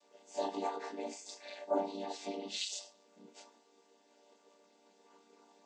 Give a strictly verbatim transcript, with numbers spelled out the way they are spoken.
said the alchemist when he had finished.